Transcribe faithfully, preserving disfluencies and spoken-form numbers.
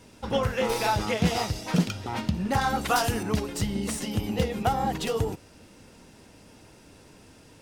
Naval di cinéma Joe.